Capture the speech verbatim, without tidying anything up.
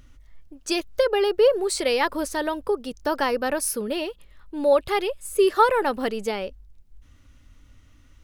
ଯେତେବେଳେ ବି ମୁଁ ଶ୍ରେୟା ଘୋଷାଲଙ୍କୁ ଗୀତ ଗାଇବାର ଶୁଣେ, ମୋଠାରେ ଶିହରଣ ଭରିଯାଏ।